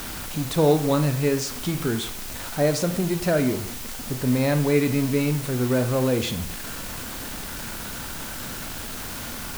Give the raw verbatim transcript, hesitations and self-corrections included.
he told one of his keepers, "I have something to tell you." But the man waited in vain for the revelation.